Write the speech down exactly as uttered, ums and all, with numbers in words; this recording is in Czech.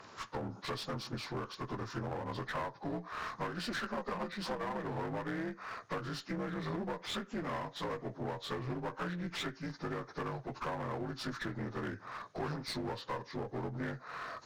v tom přesném smyslu, jak jste to definovala na začátku. A když si všechna tahle čísla dáme dohromady, tak zjistíme, že zhruba třetina celé populace, zhruba každý třetí, které, kterého potkáme na ulici, včetně tedy kojenců a starců a podobně,